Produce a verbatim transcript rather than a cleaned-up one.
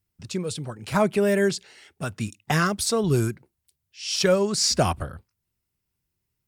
the two most important calculators, but the absolute showstopper